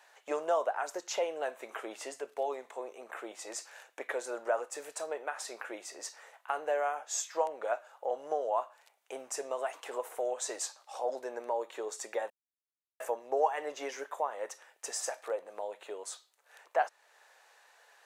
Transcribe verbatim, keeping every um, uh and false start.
You'll know that as the chain length increases, the boiling point increases because the relative atomic mass increases, and there are stronger or more intermolecular forces holding the molecules together. Therefore, more energy is required to separate the molecules. That's